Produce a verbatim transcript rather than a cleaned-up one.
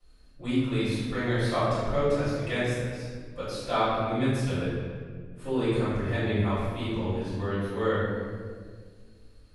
Weekly Springer sought to protest against this, but stopped in the midst of it, fully comprehending how feeble his words were.